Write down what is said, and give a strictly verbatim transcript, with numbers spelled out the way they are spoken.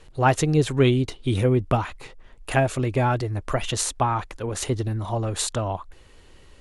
Lighting his reed, he hurried back, carefully guarding the precious spark that was hidden in the hollow stalk.